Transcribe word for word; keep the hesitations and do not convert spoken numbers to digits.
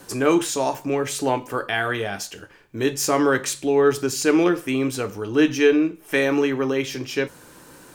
No sophomore slump for Ari Aster. Midsommar explores the similar themes of religion, family relationship,